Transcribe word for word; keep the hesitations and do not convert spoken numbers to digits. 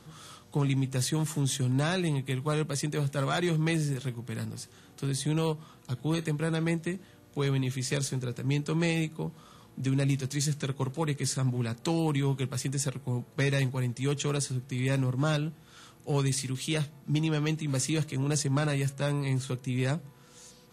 con limitación funcional, en el cual el paciente va a estar varios meses recuperándose. Entonces, si uno acude tempranamente, puede beneficiarse de un tratamiento médico, de una litotripsia extracorpórea que es ambulatorio, que el paciente se recupera en cuarenta y ocho horas de su actividad normal, o de cirugías mínimamente invasivas que en una semana ya están en su actividad,